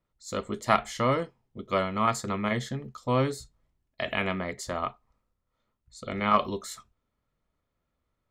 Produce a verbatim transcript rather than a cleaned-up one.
So if we tap show, we've got a nice animation, close, it animates out. So now it looks